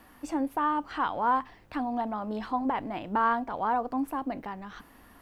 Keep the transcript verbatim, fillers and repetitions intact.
ที่ฉันทราบค่ะว่าทางโรงแรมเรามีห้องแบบไหนบ้างแต่ว่าเราก็ต้องทราบเหมือนกันนะคะ